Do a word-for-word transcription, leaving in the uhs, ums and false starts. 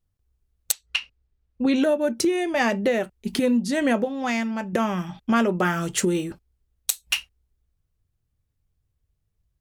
Wi lobo tie me adek ikin jimi abungwen madon malo ba ochweyo.